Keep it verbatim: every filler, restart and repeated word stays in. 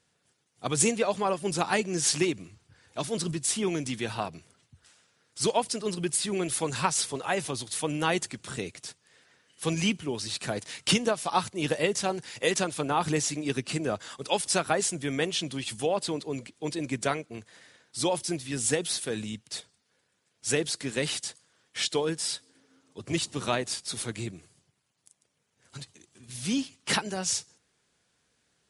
Aber sehen wir auch mal auf unser eigenes Leben, auf unsere Beziehungen, die wir haben. So oft sind unsere Beziehungen von Hass, von Eifersucht, von Neid geprägt, von Lieblosigkeit. Kinder verachten ihre Eltern, Eltern vernachlässigen ihre Kinder. Und oft zerreißen wir Menschen durch Worte und, und, und in Gedanken. So oft sind wir selbstverliebt, selbstgerecht, stolz und nicht bereit zu vergeben. Und wie kann das